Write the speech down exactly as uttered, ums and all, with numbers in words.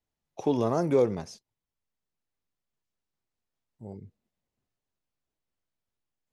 Kullanan görmez. Hmm.